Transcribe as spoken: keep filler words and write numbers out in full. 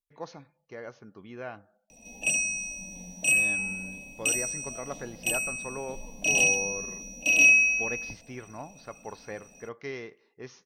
cosa que hagas en tu vida eh, podrías encontrar la felicidad tan solo por, por existir, ¿no? O sea, por ser. Creo que es